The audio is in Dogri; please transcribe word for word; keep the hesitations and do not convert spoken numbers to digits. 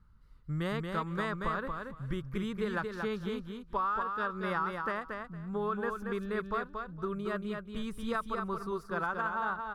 में कम्मै पर बिक्री दे लक्ष्यें गी पार करने आस्तै बोनस मिलने पर दुनिया दी टीसिया पर महसूस करा दा हा।